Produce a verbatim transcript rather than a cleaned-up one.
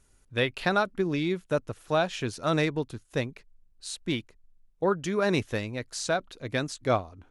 They cannot believe that the flesh is unable to think, speak, or do anything except against God.